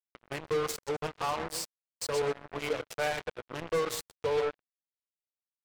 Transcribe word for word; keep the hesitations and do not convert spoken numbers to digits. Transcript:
members open house. So we attract the members to go